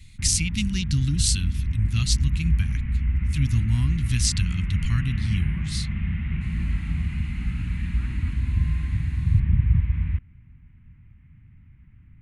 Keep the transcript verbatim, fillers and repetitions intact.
exceedingly delusive in thus looking back through the long vista of departed years.